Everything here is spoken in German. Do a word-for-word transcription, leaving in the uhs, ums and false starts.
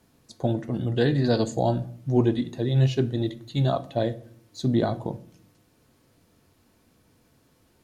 Ausgangspunkt und Modell dieser Reform wurde die italienische Benediktinerabtei Subiaco.